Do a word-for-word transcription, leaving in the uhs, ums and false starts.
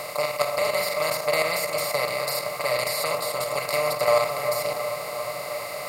con papeles más breves y serios, realizó sus últimos trabajos en cine.